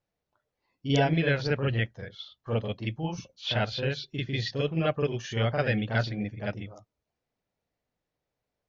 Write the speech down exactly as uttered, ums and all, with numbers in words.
Hi ha milers de projectes, prototipus, xarxes i fins i tot una producció acadèmica significativa.